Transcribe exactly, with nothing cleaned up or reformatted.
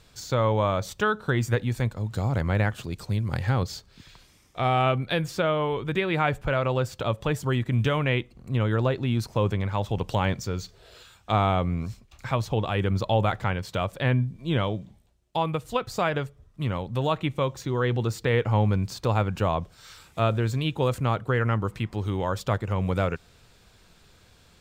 so uh, stir crazy that you think, oh God, I might actually clean my house. Um, and so the Daily Hive put out a list of places where you can donate, you know, your lightly used clothing and household appliances, um, household items, all that kind of stuff. And, you know, on the flip side of, you know, the lucky folks who are able to stay at home and still have a job, uh, there's an equal, if not greater number of people who are stuck at home without it.